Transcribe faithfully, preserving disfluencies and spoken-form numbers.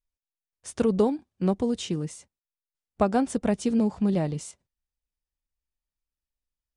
С трудом, но получилось. Поганцы противно ухмылялись.